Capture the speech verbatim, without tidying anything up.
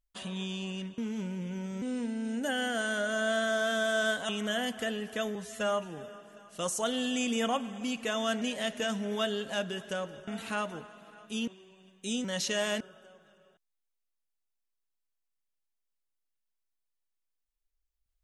إنا أعطيناك الكوثر فصل لربك وانحر هو الأبتر انحر إن شان